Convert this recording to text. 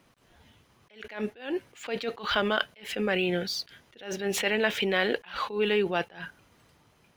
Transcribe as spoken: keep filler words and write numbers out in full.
El campeón fue Yokohama F. Marinos, tras vencer en la final a Júbilo Iwata.